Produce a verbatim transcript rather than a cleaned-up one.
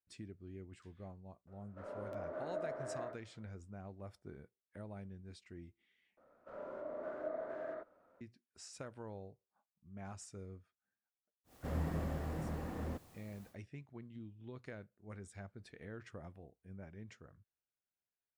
T W A, which were gone long, long before that. All of that consolidation has now left the airline industry several massive, and I think when you look at what has happened to air travel in that interim,